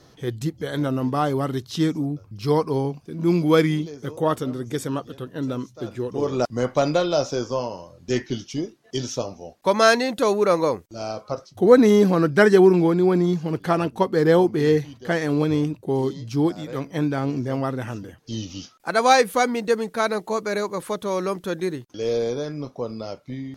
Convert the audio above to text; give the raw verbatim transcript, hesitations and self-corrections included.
heddiɓɓe endam no mbawi warde ceeɗu jooɗo ndungu wari ɓe kota nder gese maɓɓe ton endam ɓe jooɗo. Mais pendant la saison des cultures ils s'en vont. Komani to wuro ngon ko woni hono darje wuro ngo ni woni hono kanankoɓe rewɓe kay en woni ko jooɗi ɗon endan nden warde hande. Aɗa wawi famminde min kanankoɓe rewɓe foto lomtodiri. Les reines qu'on a pu